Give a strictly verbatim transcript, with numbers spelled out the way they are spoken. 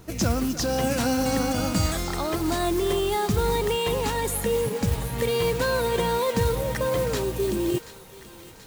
चंचला अमानिया मने आसी प्रेम